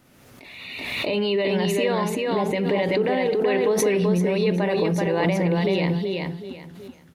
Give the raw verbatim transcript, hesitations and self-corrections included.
En hibernación, la temperatura del cuerpo se disminuye para conservar energía.